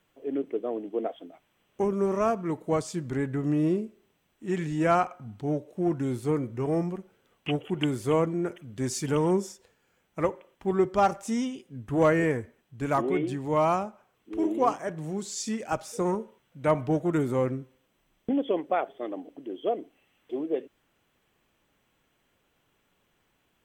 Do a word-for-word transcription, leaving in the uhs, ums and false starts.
et notre président au niveau national. Honorable Kwasi Bredoumi, il y a beaucoup de zones d'ombre, beaucoup de zones de silence. Alors, pour le parti doyen de la oui. Côte d'Ivoire, pourquoi oui. êtes-vous si absent dans beaucoup de zones? Nous ne sommes pas absents dans beaucoup de zones. Je vous ai dit